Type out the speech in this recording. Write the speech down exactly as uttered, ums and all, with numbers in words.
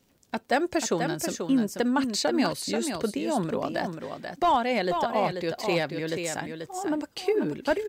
Att den personen, att den personen som inte som matchar inte med oss just, med oss på, det just området, på det området bara är lite bara artig och trevlig och lite så här, ja men vad kul, vad